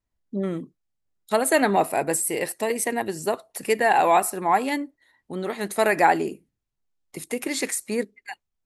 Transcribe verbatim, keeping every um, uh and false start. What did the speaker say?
امم خلاص انا موافقة، بس اختاري سنة بالظبط كده او عصر معين ونروح نتفرج عليه. تفتكري شكسبير